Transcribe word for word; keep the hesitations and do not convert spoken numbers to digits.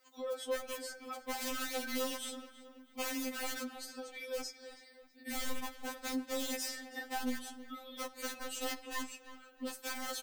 corazones la palabra de Dios va a llegar a nuestras vidas. Pero lo importante es que damos lo que nosotros, nuestras